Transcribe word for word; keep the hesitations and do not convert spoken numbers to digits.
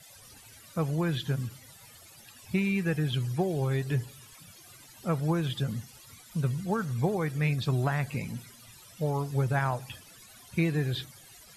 of wisdom. He that is void of wisdom. The word void means lacking or without. He that is